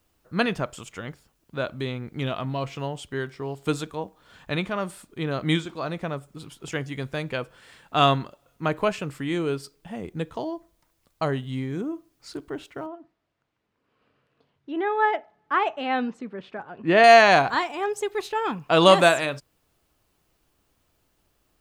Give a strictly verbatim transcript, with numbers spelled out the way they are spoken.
many types of strength, that being, you know, emotional, spiritual, physical, any kind of, you know, musical, any kind of strength you can think of. Um, my question for you is, hey, Nicole, are you super strong? You know what? I am super strong. Yeah. I am super strong. I love yes. that answer.